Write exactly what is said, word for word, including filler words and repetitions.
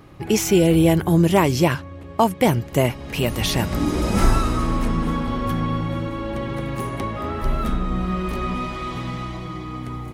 I serien om Raja av Bente Pedersen.